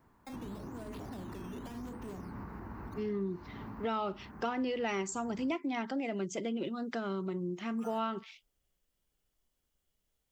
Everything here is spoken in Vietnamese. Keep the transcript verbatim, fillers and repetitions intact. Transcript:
Thì mỗi người có thể chuẩn bị bao nhiêu tiền? Ừ. Rồi, coi như là xong ngày thứ nhất nha, có nghĩa là mình sẽ đi Nguyễn Văn Cờ mình tham quan.